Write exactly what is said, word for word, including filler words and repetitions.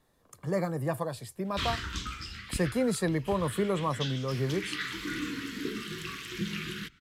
λέγανε διάφορα συστήματα. Ξεκίνησε λοιπόν ο φίλος μας ο Μιλόγεβιτς